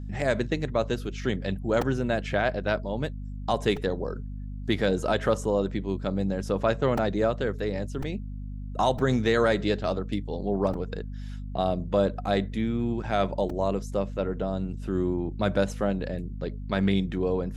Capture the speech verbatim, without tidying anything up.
hey, I've been thinking about this with stream, and whoever's in that chat at that moment, I'll take their word because I trust a lot of the people who come in there. So if I throw an idea out there, if they answer me, I'll bring their idea to other people and we'll run with it. Um, but I do have a lot of stuff that are done through my best friend and like my main duo and